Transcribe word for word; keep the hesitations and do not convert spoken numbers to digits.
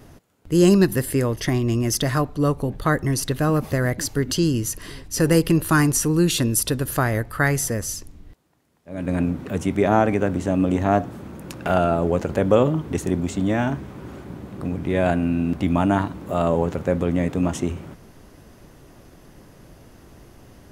The aim of the field training is to help local partners develop their expertise so they can find solutions to the fire crisis. Dengan G P R kita bisa melihat uh, water table distribusinya, kemudian di mana uh, water table-nya itu masih